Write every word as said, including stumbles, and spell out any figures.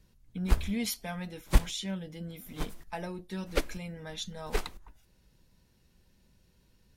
Une écluse permet de franchir le dénivelé à la hauteur de Klein Machnow.